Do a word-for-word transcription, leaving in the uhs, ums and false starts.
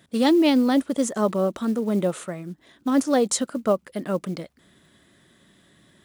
The young man leant with his elbow upon the window frame. Montalais took a book and opened it.